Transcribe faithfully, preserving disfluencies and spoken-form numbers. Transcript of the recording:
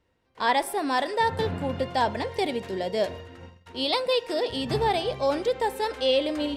அரச மருந்தாக்கல் கூட்டுத்தாபனம் தெரிவித்துள்ளது. இலங்கைக்கு இதுவரை ஒன்று தசம் ஏழு மில்லியன்